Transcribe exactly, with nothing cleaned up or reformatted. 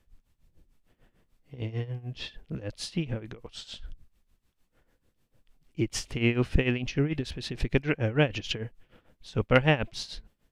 And let's see how it goes. It's still failing to read a specific uh, register, so perhaps